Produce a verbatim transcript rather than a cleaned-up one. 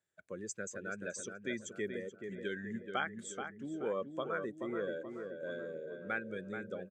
la Police nationale, de la Sûreté du Québec, puis de l'U P A C surtout, a pas mal été euh, euh, malmenée. Donc,